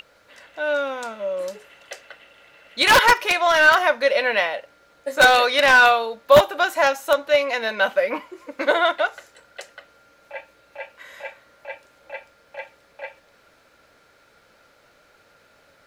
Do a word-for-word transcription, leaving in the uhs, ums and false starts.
Oh. You don't have cable and I don't have good internet. So, you know, both of us have something and then nothing.